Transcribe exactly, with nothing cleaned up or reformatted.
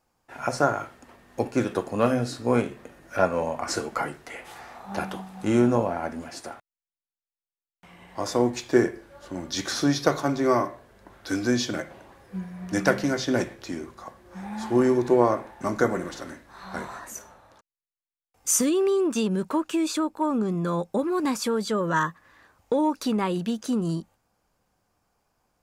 朝起きるとこの辺すごいあの汗をかいてたというのはありました。朝起きてその熟睡した感じが全然しない、寝た気がしないっていうか、そういうことは何回もありましたね。はい、睡眠時無呼吸症候群の主な症状は、大きないびきに